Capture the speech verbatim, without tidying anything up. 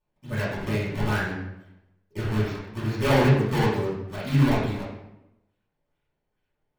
but at the same time, it was it was very difficult to like you like you know